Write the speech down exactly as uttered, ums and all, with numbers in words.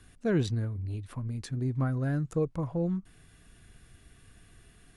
There is no need for me to leave my land, thought Pahom.